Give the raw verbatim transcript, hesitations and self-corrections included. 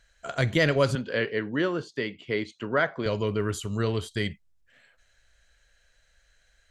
Again, it wasn't a, a real estate case directly, although there was some real estate